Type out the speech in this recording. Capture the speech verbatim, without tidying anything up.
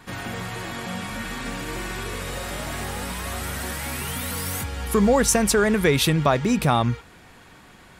For more sensor innovation by B COM,